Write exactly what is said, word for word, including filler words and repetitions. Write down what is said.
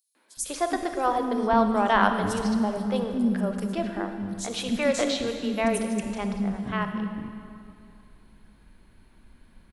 She said that the girl had been well brought up and used to better things than Cove could give her, and she feared that she would be very discontented and unhappy.